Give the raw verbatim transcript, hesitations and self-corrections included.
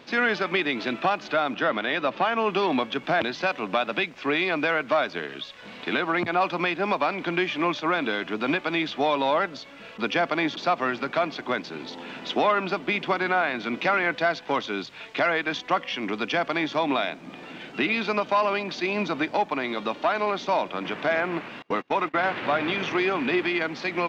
Series of meetings in Potsdam, Germany, the final doom of Japan is settled by the Big Three and their advisors. Delivering an ultimatum of unconditional surrender to the Nipponese warlords, the Japanese suffers the consequences. Swarms of B twenty-nines and carrier task forces carry destruction to the Japanese homeland. These and the following scenes of the opening of the final assault on Japan were photographed by newsreel, Navy, and signal